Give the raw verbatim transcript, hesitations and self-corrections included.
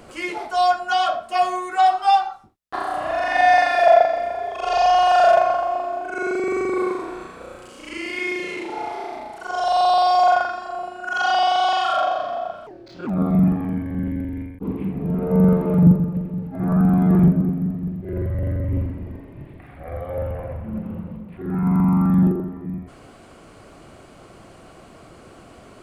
Kita nak tahu nama